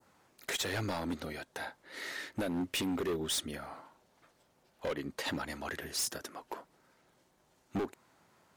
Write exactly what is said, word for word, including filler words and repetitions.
그제야 마음이 놓였다. 난 빙그레 웃으며 어린 태만의 머리를 쓰다듬었고 목